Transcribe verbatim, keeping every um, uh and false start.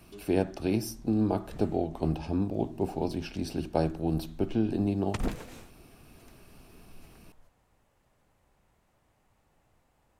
Quert Dresden, Magdeburg und Hamburg, bevor sie schließlich bei Brunsbüttel in die Nord